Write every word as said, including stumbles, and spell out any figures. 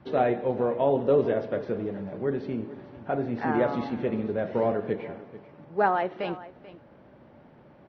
Side over all of those aspects of the internet. Where does he, how does he see the F C C fitting into that broader picture? Well, I think